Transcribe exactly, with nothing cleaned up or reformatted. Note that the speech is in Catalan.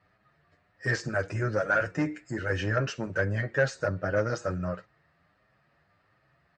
És natiu de l'Àrtic i regions muntanyenques temperades del nord.